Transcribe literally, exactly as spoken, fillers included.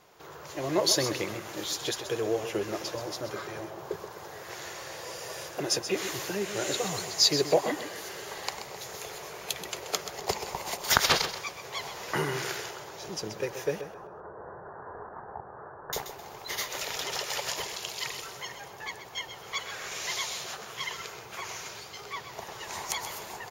Yeah, well, not sinking, it's just a bit of water in, that's all, it's no big deal. And it's a beautiful favourite as well, you can see the bottom. Some big fish.